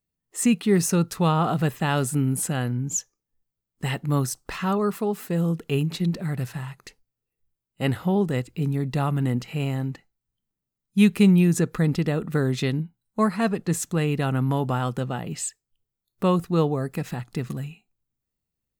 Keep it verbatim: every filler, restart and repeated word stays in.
Seek your sautoir of a thousand suns, that most powerful filled ancient artifact, and hold it in your dominant hand. You can use a printed out version or have it displayed on a mobile device. Both will work effectively.